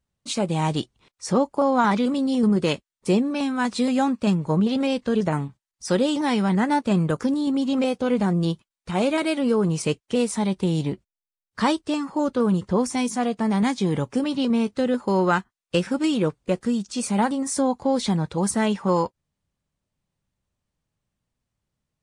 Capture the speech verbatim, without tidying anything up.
車であり、装甲はアルミニウムで、前面は じゅうよんてんごミリメートル 弾、それ以外は ななてんろくにミリメートル 弾に耐えられるように設計されている。回転砲塔に搭載された ななじゅうろくミリメートル 砲は エフブイろっぴゃくいち サラディン装甲車の搭載砲。